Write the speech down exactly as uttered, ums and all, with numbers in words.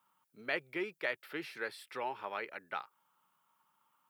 میکگئی catfish restaurant ہوائی اڈا